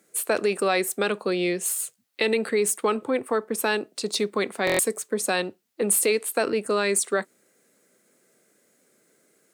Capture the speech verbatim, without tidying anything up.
that legalized medical use and increased one point four percent to two point five six percent in states that legalized rec-